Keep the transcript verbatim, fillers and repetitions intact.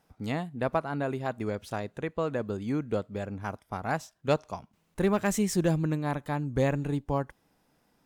Selengkapnya dapat Anda lihat di website w w w dot bernhard faras dot com. Terima kasih sudah mendengarkan Bern Report.